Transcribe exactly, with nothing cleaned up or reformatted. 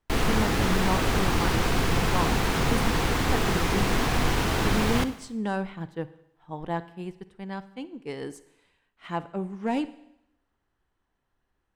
We need to know how to hold our keys between our fingers, have a rape